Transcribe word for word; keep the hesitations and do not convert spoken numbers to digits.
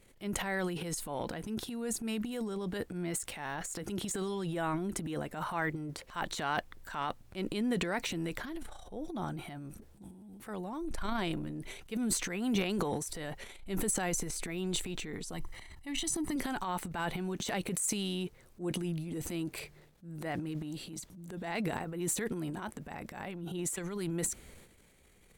entirely his fault. I think he was maybe a little bit miscast. I think he's a little young to be like a hardened hotshot cop. And in The Direction, they kind of hold on him for a long time and give him strange angles to emphasize his strange features. Like, there's just something kind of off about him, which I could see would lead you to think that maybe he's the bad guy, but he's certainly not the bad guy. I mean, he's a really mis-